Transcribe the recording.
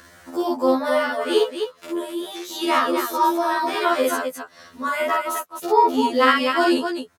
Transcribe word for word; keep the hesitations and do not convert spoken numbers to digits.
को गोमावरी पुरै किराहरु सफा नै रहेछ मलाई त कस्तो घिन लागेको नि